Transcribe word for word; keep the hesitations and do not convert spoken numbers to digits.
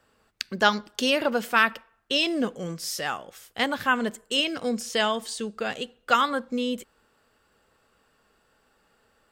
dan keren we vaak in onszelf. En dan gaan we het in onszelf zoeken. Ik kan het niet.